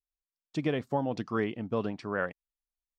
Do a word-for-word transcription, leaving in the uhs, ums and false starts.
to get a formal degree in building terrariums.